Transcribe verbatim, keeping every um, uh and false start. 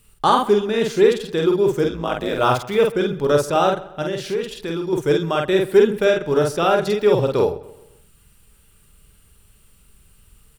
આ ફિલ્મે શ્રેષ્ઠ તેલુગુ ફિલ્મ માટે રાષ્ટ્રીય ફિલ્મ પુરસ્કાર અને શ્રેષ્ઠ તેલુગુ ફિલ્મ માટે ફિલ્મફેર પુરસ્કાર જીત્યો હતો.